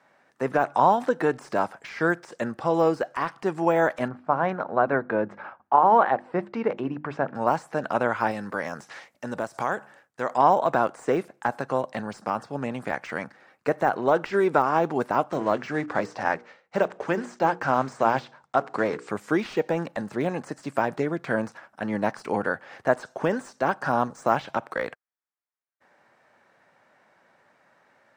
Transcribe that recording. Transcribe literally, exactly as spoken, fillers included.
They've got all the good stuff, shirts and polos, activewear, and fine leather goods, all at fifty to eighty percent less than other high-end brands. And the best part? They're all about safe, ethical, and responsible manufacturing. Get that luxury vibe without the luxury price tag. Hit up quince.com slash upgrade for free shipping and three sixty-five day returns on your next order. That's quince.com slash upgrade.